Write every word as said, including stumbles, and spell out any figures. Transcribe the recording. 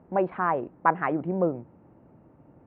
ไม่ใช่ปัญหาอยู่ที่มึง